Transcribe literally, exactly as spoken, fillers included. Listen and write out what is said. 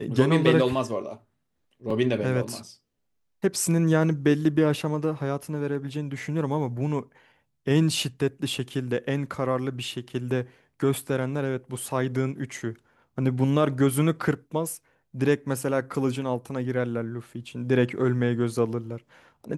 Genel Robin belli olarak olmaz bu arada. Robin de belli evet, olmaz. hepsinin yani belli bir aşamada hayatını verebileceğini düşünüyorum ama bunu en şiddetli şekilde, en kararlı bir şekilde gösterenler evet bu saydığın üçü. Hani bunlar gözünü kırpmaz. Direkt mesela kılıcın altına girerler Luffy için. Direkt ölmeye göz alırlar. Hani